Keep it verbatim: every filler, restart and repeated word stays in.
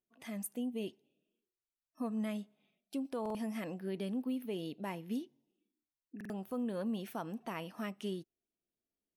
Times tiếng Việt. Hôm nay, chúng tôi hân hạnh gửi đến quý vị bài viết Gần phân nửa mỹ phẩm tại Hoa Kỳ.